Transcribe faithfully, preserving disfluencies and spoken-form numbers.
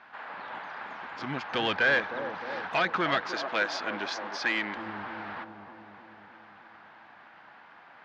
It's a much duller day. I like coming back to this place and just seeing